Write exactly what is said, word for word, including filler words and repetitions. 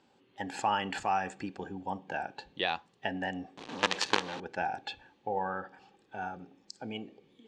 and find five people who want that. Yeah. And then experiment with that. Or, um, I mean,